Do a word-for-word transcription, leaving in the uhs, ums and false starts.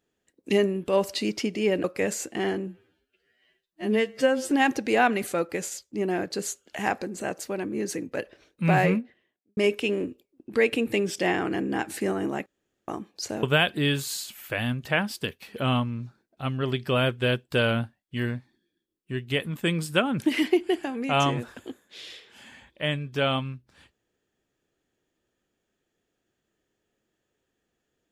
in both G T D and focus, and and it doesn't have to be OmniFocus, you know, it just happens that's what I'm using. But mm-hmm. by making breaking things down and not feeling like well, so well, that is fantastic. Um, I'm really glad that uh, you're you're getting things done. I know, me um, too. And um,